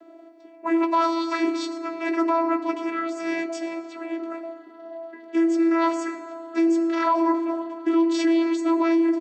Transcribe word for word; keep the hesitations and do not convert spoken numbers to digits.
When the model reached the megabyte replicator Z eighteen three D, it's massive, it's powerful, it'll change the way you